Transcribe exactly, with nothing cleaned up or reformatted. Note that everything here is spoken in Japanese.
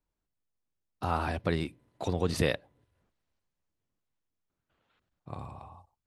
ああ、やっぱりこのご時世。ああ。